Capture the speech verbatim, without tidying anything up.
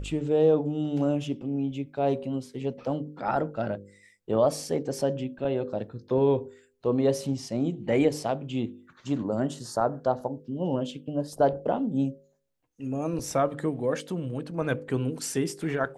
tiver algum lanche pra me indicar aí que não seja tão caro, cara, eu aceito essa dica aí, ó, cara, que eu tô, tô meio assim, sem ideia, sabe, de, de lanche, sabe? Tá faltando um lanche aqui na cidade pra mim. Mano, sabe que eu gosto muito, mano, é porque eu não sei se tu já